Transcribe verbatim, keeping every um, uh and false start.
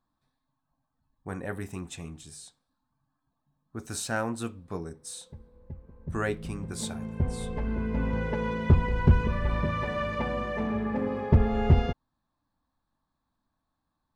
when everything changes, with the sounds of bullets breaking the silence.